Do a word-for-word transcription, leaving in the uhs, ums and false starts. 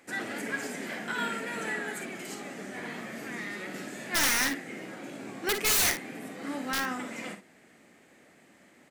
Look at, oh wow.